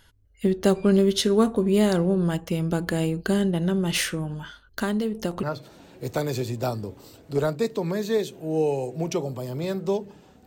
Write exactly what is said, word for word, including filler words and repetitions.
Ebitakuri nibicirwa kubyarwa mu matemba ga Uganda n'amashuuma kandi ebitakuri están necesitando. Durante estos meses hubo mucho acompañamiento